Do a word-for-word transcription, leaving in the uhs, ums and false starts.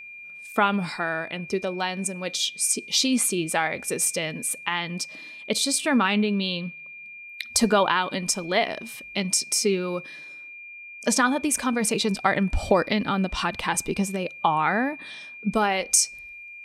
from her and through the lens in which she sees our existence. And it's just reminding me to go out and to live and to, it's not that these conversations are important on the podcast, because they are, but